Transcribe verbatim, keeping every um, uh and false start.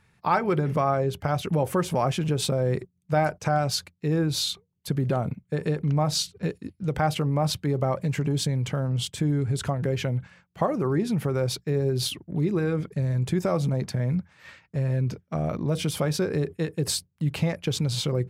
I would advise pastors, well, first of all, I should just say that task is to be done. It, it must, it, the pastor must be about introducing terms to his congregation. Part of the reason for this is we live in two thousand eighteen, and uh, let's just face it, it, it, it's you can't just necessarily